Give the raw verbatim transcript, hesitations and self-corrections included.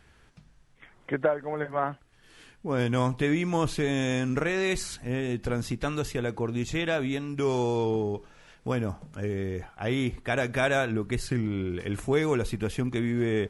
¿Qué tal? ¿Cómo les va? Bueno, te vimos en redes eh, transitando hacia la cordillera, viendo, bueno, eh, ahí cara a cara lo que es el, el fuego, la situación que vive